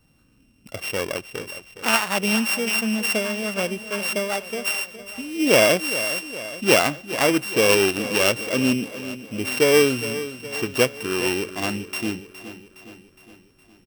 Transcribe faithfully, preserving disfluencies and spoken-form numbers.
a show like this. Are audiences in this area ready for a show like this? Yes. Yeah, I would say yes. I mean, the show's trajectory onto